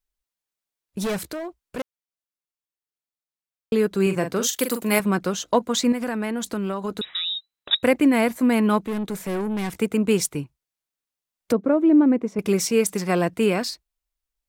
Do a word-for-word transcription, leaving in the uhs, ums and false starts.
Γι' αυτό του ύδατος και του πνεύματος, όπως είναι γραμμένο στον λόγο του, πρέπει να έρθουμε ενώπιον του Θεού με αυτή την πίστη. Το πρόβλημα με τις εκκλησίες της Γαλατίας